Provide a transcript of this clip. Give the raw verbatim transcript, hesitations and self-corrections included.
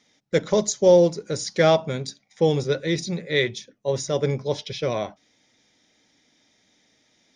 The Cotswold Escarpment forms the eastern edge of southern Gloucestershire.